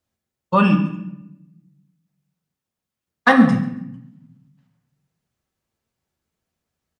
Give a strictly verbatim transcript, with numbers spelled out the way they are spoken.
قول لي. عندي.